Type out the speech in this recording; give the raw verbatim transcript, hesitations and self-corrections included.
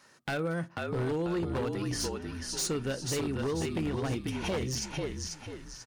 our lowly bodies, so that they will be like his.